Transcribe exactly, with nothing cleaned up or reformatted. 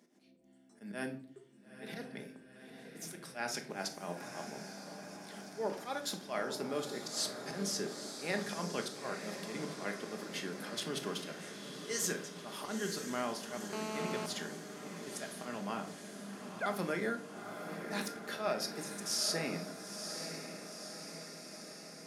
And then it hit me. It's the classic last mile problem. For product suppliers, the most expensive and complex part of getting a product delivered to your customer's doorstep isn't the hundreds of miles traveled at the beginning of its journey. It's that final mile. Not familiar? That's because it's the same